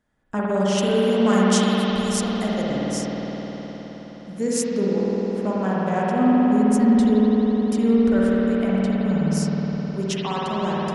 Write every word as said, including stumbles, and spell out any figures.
I will show you my chief piece of evidence. This door from my bedroom leads into two perfectly empty rooms, which are to let.